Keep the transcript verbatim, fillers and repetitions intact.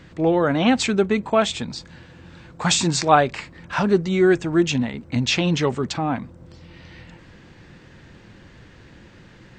explore and answer the big questions. Questions like, how did the earth originate and change over time?